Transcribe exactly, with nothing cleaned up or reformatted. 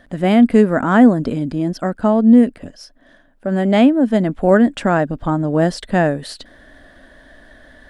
The Vancouver Island Indians are called Nootkas, from the name of an important tribe upon the west coast.